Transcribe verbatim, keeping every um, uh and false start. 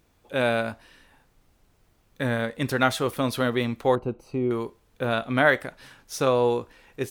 uh, uh, international films were being imported to uh, America. So it's